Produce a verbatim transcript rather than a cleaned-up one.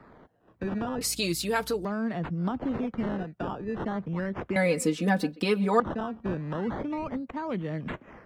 There's no excuse. You have to learn as much as you can about yourself and your experiences. You have to give yourself the emotional intelligence